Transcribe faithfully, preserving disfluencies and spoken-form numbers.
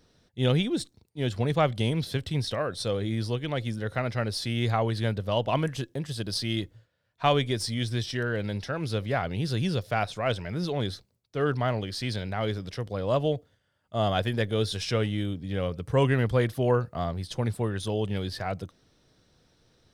you know, he was, you know, twenty-five games, fifteen starts. So he's looking like he's, they're kind of trying to see how he's going to develop. I'm inter- interested to see how he gets used this year. And in terms of, yeah, I mean, he's a, he's a fast riser, man. This is only his third minor league season, and now he's at the triple A level. Um, I think that goes to show you, you know, the program he played for. Um, he's twenty-four years old. You know, he's had the